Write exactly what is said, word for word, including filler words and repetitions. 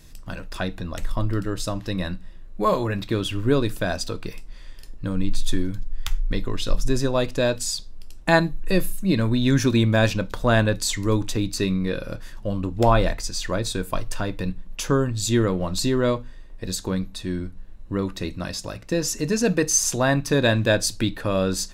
I don't know, type in like one hundred or something, and whoa, and it goes really fast. Okay, no need to make ourselves dizzy like that. And if, you know, we usually imagine a planet rotating uh, on the y-axis, right? So if I type in turn zero one zero, it is going to rotate nice like this. It is a bit slanted, and that's because